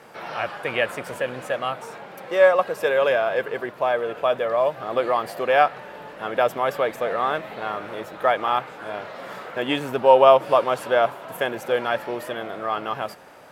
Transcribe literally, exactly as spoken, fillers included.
I think he had six or seven set marks. Yeah, like I said earlier, every, every player really played their role. Uh, Luke Ryan stood out. Um, he does most weeks, Luke Ryan. Um, he's a great mark. Uh, you know, uses the ball well, like most of our defenders do, Nath Wilson and, and Ryan Nilhouse.